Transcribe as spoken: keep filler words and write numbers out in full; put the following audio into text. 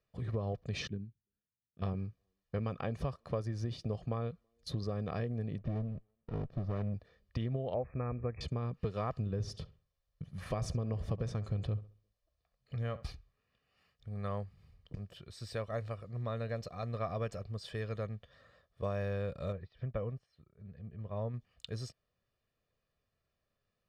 überhaupt nicht schlimm. Ähm, wenn man einfach quasi sich nochmal zu seinen eigenen Ideen, äh, zu seinen Demo-Aufnahmen, sag ich mal, beraten lässt, was man noch verbessern könnte. Ja, genau. Und es ist ja auch einfach nochmal eine ganz andere Arbeitsatmosphäre dann, weil äh, ich finde bei uns in, im, im Raum ist es